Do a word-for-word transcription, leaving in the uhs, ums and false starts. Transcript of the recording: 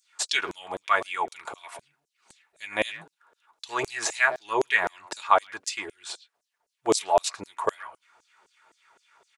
stood a moment by the open coffin, and then, pulling his hat low down to hide the tears, was lost in the crowd.